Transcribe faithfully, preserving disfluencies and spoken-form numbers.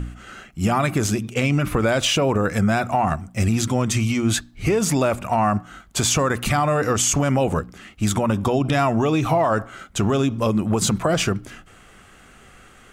Yannick is aiming for that shoulder and that arm, and he's going to use his left arm to sort of counter it or swim over it. He's going to go down really hard to really, uh, with some pressure.